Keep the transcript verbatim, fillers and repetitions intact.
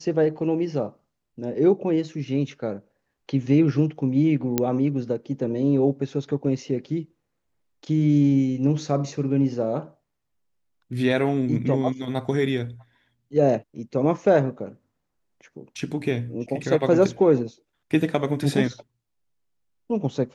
você vai economizar, né? Eu conheço gente, cara, que veio junto comigo, amigos daqui também, ou pessoas que eu conheci aqui, que não sabe se organizar Vieram e no- toma, no- na correria. e é, e toma ferro, cara. Tipo, Tipo o quê? não O que que consegue acaba fazer as acontecendo? O coisas. que que acaba Não, acontecendo? cons- não consegue